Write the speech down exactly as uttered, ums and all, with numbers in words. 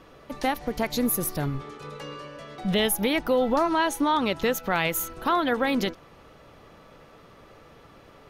Theft protection system. This vehicle won't last long at this price. Call and arrange it.